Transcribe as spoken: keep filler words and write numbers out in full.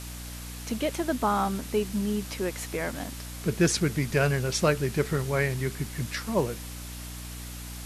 To get to the bomb, they'd need to experiment. But this would be done in a slightly different way, and you could control it.